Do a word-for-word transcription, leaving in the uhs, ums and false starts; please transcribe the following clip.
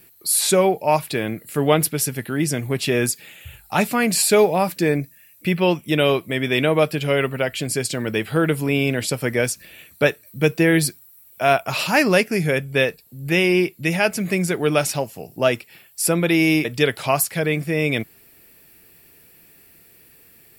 so often for one specific reason, which is I find so often people, you know, maybe they know about the Toyota production system or they've heard of lean or stuff like this, but but there's a, a high likelihood that they they had some things that were less helpful. Like somebody did a cost cutting thing and